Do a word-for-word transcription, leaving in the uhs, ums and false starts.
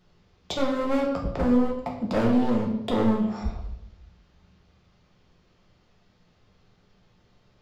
человек паук вдали от дома.